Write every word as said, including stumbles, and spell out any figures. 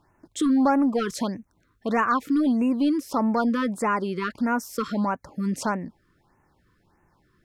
चुम्बन गर्छन् र आफ्नो लिभ इन सम्बन्ध जारी राख्न सहमत हुन्छन्।